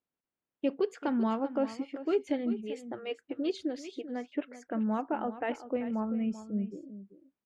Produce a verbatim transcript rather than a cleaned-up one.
Якутська мова класифікується лінгвістами як північно-східна тюркська мова алтайської мовної сім'ї.